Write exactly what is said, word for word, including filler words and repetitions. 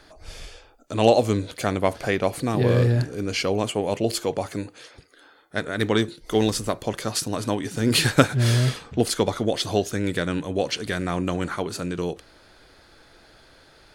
And a lot of them kind of have paid off now yeah, uh, yeah. in the show. That's what I'd love to go back and anybody go and listen to that podcast and let us know what you think. Yeah. Love to go back and watch the whole thing again and, and watch it again now, knowing how it's ended up.